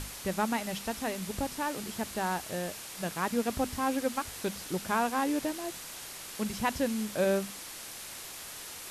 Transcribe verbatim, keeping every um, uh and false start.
Der war mal in der Stadtteil in Wuppertal und ich habe da äh, eine Radioreportage gemacht für das Lokalradio damals. Und ich hatte einen, äh,